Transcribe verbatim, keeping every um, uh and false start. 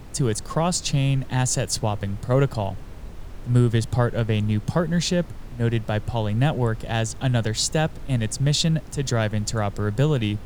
to its cross-chain asset swapping protocol. The move is part of a new partnership noted by Poly Network as another step in its mission to drive interoperability